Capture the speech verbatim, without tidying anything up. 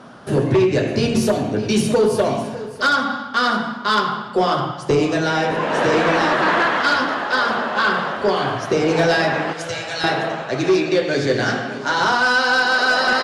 To play their theme song, the disco song. Ah, ah, ah, qua, staying alive, staying alive. Ah, ah, ah, qua, staying alive, staying alive. I give you Indian version, huh? Ah.